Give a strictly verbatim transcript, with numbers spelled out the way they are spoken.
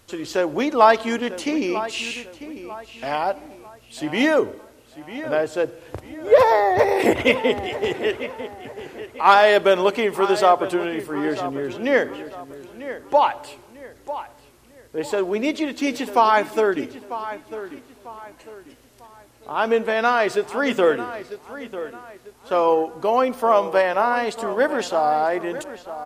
He said, we'd like you to teach at C B U. And I said, yay! I have been looking for this opportunity for years and years and years. But they said, we need you to teach at five thirty. I'm in Van Nuys at three thirty. So going from Van Nuys to Riverside and